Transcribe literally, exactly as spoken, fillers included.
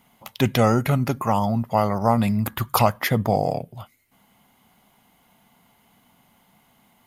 the dirt on the ground while running to catch a ball.